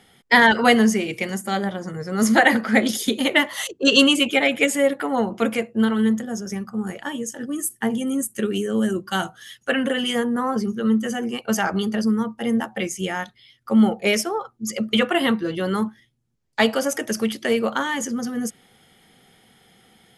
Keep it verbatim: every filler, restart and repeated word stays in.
Ah, bueno, sí, tienes toda la razón, eso no es para cualquiera. Y y ni siquiera hay que ser como porque normalmente lo asocian como de: "Ay, es algo ins alguien instruido o educado", pero en realidad no, simplemente es alguien o sea, mientras uno aprenda a apreciar como eso, se yo, por ejemplo, yo no hay cosas que te escucho y te digo: "Ah, eso es más o menos"